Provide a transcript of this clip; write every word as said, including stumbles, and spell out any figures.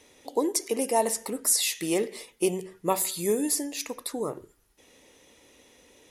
und illegales Glücksspiel in mafiösen Strukturen.